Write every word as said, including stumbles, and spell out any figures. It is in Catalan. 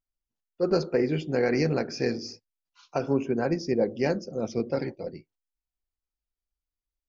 Tots els països negarien l'accés als funcionaris iraquians en el seu territori.